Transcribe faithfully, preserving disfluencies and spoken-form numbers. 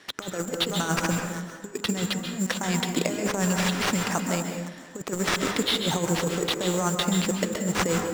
Brother Richard Martin, who originally claimed the Arizona Listening Company, with the respected shareholders of which they were on terms of intimacy.